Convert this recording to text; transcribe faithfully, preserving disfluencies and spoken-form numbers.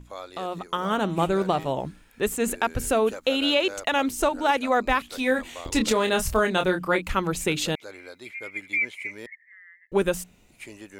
of On a Mother Level. This is episode eighty-eight, and I'm so glad you are back here to join us for another great conversation with a